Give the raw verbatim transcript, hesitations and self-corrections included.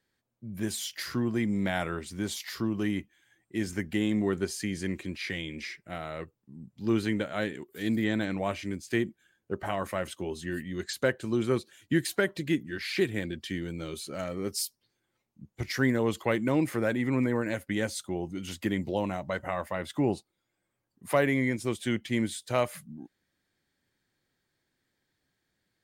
this truly matters. This truly is the game where the season can change. Uh, losing to I, Indiana and Washington State, they're Power Five schools. You you expect to lose those. You expect to get your shit handed to you in those. Uh, that's Petrino was quite known for that, even when they were an F B S school, just getting blown out by Power Five schools. Fighting against those two teams, tough.